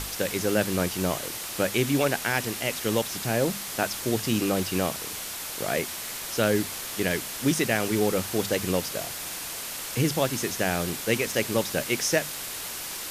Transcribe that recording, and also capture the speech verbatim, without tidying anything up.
is eleven ninety-nine, but if you want to add an extra lobster tail, that's fourteen ninety-nine, right? So, you know, we sit down, we order four steak and lobster. His party sits down, they get steak and lobster, except